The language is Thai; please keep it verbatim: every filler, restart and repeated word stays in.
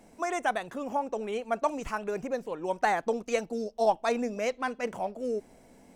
ไม่ได้จะแบ่งครึ่งห้องตรงนี้มันต้องมีทางเดินที่เป็นส่วนรวมแต่ตรงเตียงกูออกไปหนึ่งเมตรมันเป็นของกู